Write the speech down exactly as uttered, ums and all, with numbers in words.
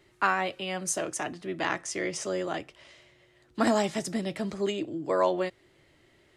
I am so excited to be back. Seriously, like, my life has been a complete whirlwind.